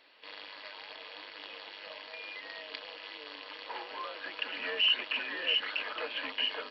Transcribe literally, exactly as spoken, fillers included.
Sécurier, sécurier, sécurier, sécurier.